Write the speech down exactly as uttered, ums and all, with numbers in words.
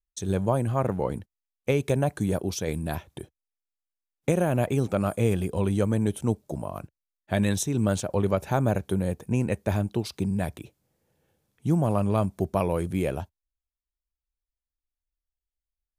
sille vain harvoin, eikä näkyjä usein nähty. Eräänä iltana Eeli oli jo mennyt nukkumaan. Hänen silmänsä olivat hämärtyneet niin, että hän tuskin näki. Jumalan lamppu paloi vielä.